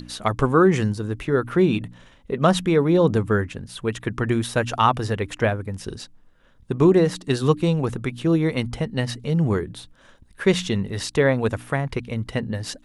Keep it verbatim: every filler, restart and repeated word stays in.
are perversions of the pure creed, it must be a real divergence which could produce such opposite extravagances. The Buddhist is looking with a peculiar intentness inwards. The Christian is staring with a frantic intentness